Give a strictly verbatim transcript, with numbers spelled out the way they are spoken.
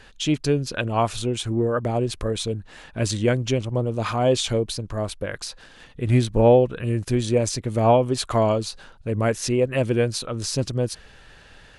chieftains, and officers who were about his person as a young gentleman of the highest hopes and prospects, in whose bold and enthusiastic avowal of his cause they might see an evidence of the sentiments